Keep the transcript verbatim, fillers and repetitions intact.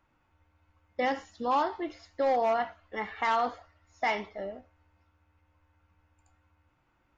There is a small food store and a health center.